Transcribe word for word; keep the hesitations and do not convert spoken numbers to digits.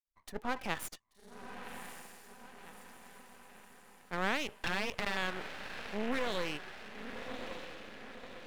to the podcast. All right. I am really